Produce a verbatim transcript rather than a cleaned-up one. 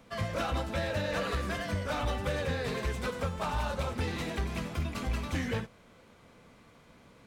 Brahman Pérez, Brahman Pérez ne peut pas dormir. Tu es